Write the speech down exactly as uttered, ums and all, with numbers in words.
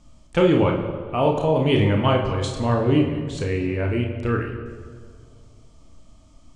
Tell you what, I'll call a meeting at my place tomorrow evening, say at eight thirty.